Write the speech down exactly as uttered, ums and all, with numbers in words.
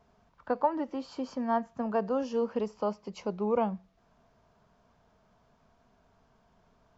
в каком две тысячи семнадцатом году жил христос ты че дура